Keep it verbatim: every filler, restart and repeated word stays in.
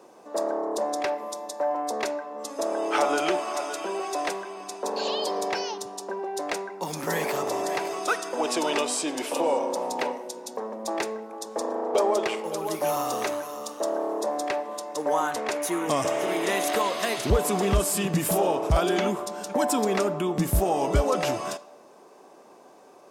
Hallelujah. Unbreakable. What we not see before? But what? Only God. One, two, uh. three, let's go. Hey. What did we not see before? Hallelujah. What did we not do before? But what you?